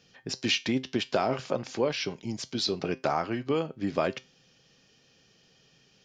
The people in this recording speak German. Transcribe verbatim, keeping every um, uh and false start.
Es besteht Bedarf an Forschung, insbesondere darüber, wie Wald